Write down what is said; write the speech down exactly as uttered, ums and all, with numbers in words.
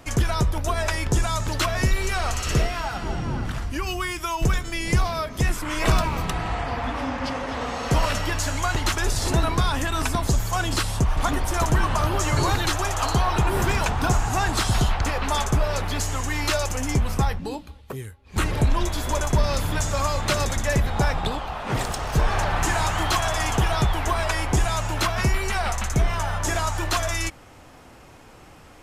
Get out the way, get out the way, yeah. Yeah. You either with me or against me, yeah. Go and get your money, bitch. None of my hitters on some funny shit. I can tell real about who you're running with. I'm all in the field, duck punch. Hit my plug just to re-up, and he was like, boop. Here. We knew just what it was. Flipped the whole dub and gave it back, boop. Get out the way, get out the way, get out the way, yeah. Get out the way.